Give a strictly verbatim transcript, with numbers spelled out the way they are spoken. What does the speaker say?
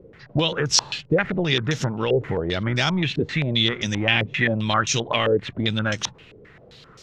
Well, it's definitely a different role for you. I mean, I'm used to seeing you in the action, martial arts, being the next